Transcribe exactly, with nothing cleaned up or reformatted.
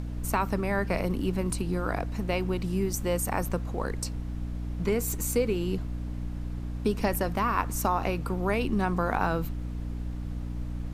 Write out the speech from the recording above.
South America and even to Europe. They would use this as the port. This city, because of that, saw a great number of